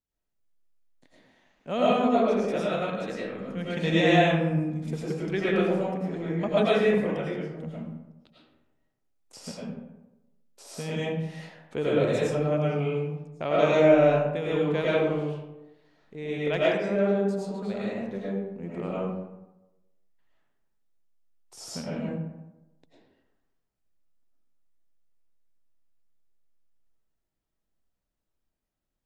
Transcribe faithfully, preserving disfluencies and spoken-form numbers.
No, no, pues sí, o sea, no parecía, ¿no? Ingeniería en infraestructura y teléfono, más parecía de informática, por ejemplo. Sí, sí, pero eso no, no, ahora tengo que buscar eh, prácticas en el segundo semestre y todo. Sí.